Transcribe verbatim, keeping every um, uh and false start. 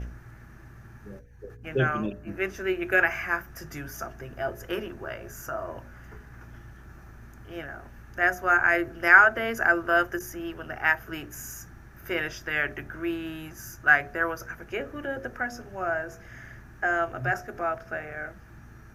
You know, Definitely. eventually you're going to have to do something else anyway. So, you know, that's why I, nowadays, I love to see when the athletes finish their degrees. Like there was, I forget who the, the person was, um, a basketball player.